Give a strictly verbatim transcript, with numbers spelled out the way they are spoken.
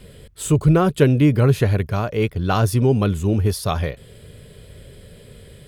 سُکھنا چندی گڑھ شہر کا ایک لازم و ملزوم حصہ ہے۔